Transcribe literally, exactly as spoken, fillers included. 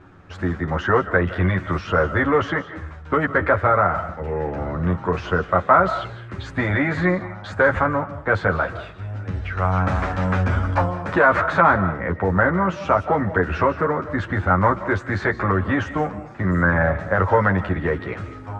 Στη δημοσιότητα η κοινή τους δήλωση το είπε καθαρά ο Νίκος Παπάς, στηρίζει Στέφανο Κασελάκη. Και αυξάνει επομένως ακόμη περισσότερο τις πιθανότητες της εκλογής του την ερχόμενη Κυριακή.